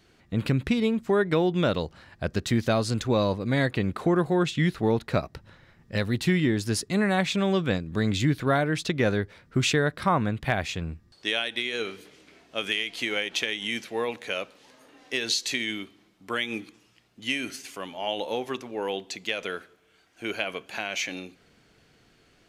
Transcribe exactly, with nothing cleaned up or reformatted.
and competing for a gold medal at the two thousand twelve American Quarter Horse Youth World Cup. Every two years, this international event brings youth riders together who share a common passion. The idea of, of the A Q H A Youth World Cup is to bring youth from all over the world together who have a passion